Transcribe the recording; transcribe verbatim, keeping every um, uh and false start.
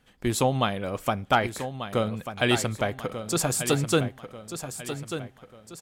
比如说买了范戴克跟艾利森贝克，这才是真正，这才是真正。